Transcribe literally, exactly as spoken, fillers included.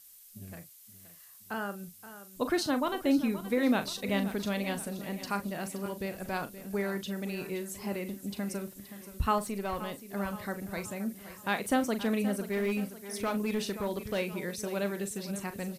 Okay. Um, well, Christian, I want to thank you very much again for joining us and, and talking to us a little bit about where Germany is headed in terms of policy development around carbon pricing. Uh, it sounds like Germany has a very strong leadership role to play here, so whatever decisions happen